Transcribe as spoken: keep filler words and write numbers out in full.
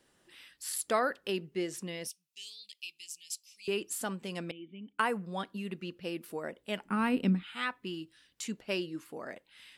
Start a business, build a business, create something amazing. I want you to be paid for it, and I am happy to pay you for it.